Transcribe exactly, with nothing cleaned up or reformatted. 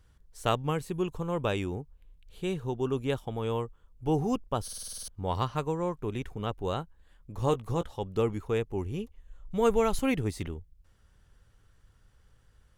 ছাবমাৰ্ছিবলখনৰ বায়ু শেষ হ'বলগীয়া সময়ৰ বহুত পাছত মহাসাগৰৰ তলিত শুনা পোৱা ঘট ঘট শব্দৰ বিষয়ে পঢ়ি মই বৰ আচৰিত হৈছিলোঁ।